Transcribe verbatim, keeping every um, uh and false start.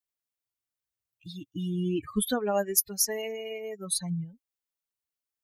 Y, y justo hablaba de esto hace dos años.